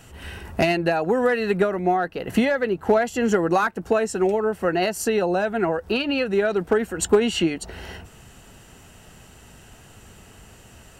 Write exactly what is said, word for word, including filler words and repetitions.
And uh, we're ready to go to market. If you have any questions or would like to place an order for an S C eleven or any of the other Preferred squeeze chutes,